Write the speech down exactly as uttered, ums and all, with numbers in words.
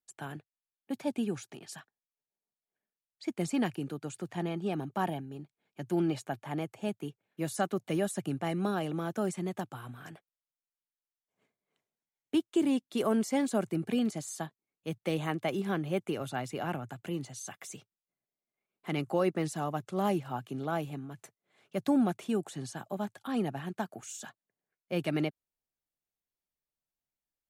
vastaan, nyt heti justiinsa. Sitten sinäkin tutustut häneen hieman paremmin ja tunnistat hänet heti, jos satutte jossakin päin maailmaa toisenne tapaamaan. Pikkiriikki on sen sortin prinsessa, ettei häntä ihan heti osaisi arvata prinsessaksi. Hänen koipensa ovat laihaakin laihemmat, ja tummat hiuksensa ovat aina vähän takussa, eikä mene